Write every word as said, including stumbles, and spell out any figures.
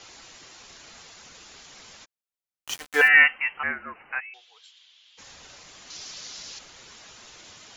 Чемпионат области.